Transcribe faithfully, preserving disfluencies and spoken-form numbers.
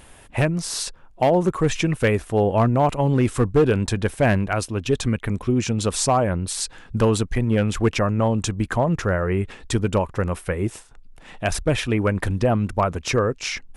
Hence, all the Christian faithful are not only forbidden to defend as legitimate conclusions of science those opinions which are known to be contrary to the doctrine of faith, especially when condemned by the Church,